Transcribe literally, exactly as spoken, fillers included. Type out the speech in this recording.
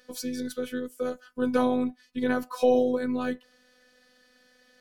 season, especially with uh, Rendon. You can have Cole and like